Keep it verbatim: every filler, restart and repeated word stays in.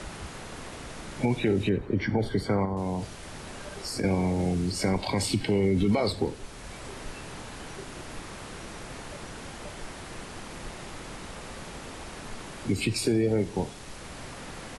Ok, ok. Et tu penses que c'est un, c'est un, c'est un principe de base, quoi. De fixer les règles, quoi.